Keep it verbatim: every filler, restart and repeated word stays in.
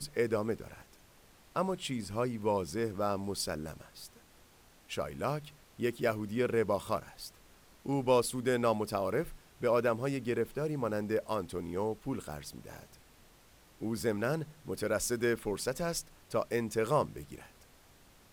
ادامه دارد، اما چیزهایی واضح و مسلم است. شایلاک یک یهودی رباخوار است. او با سود نامتعارف به آدم‌های گرفتاری مانند آنتونیو پول قرض می‌دهد. او ضمناً مترصد فرصت است تا انتقام بگیرد.